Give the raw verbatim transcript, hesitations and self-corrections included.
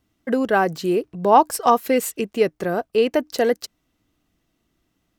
तमिळुनाडु राज्ये box office इत्यत्र एतत् चलच्चित्रम्